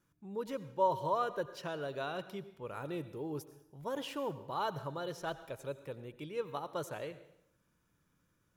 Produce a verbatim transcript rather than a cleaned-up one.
मुझे बहुत अच्छा लगा कि पुराने दोस्त वर्षों बाद हमारे साथ कसरत करने के लिए वापस आए।